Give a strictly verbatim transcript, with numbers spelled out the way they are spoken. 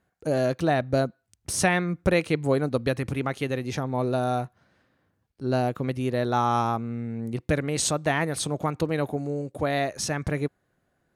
uh, club, sempre che voi non dobbiate prima chiedere, diciamo, il, il, come dire, la, um, il permesso a Danielson, o quantomeno comunque sempre che